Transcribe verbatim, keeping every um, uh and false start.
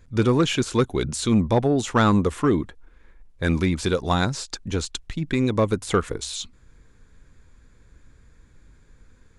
The delicious liquid soon bubbles round the fruit and leaves it at last just peeping above its surface.